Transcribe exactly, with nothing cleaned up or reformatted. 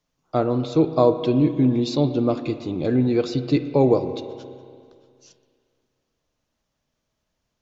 Alonso a obtenu une licence de marketing à l'université Howard.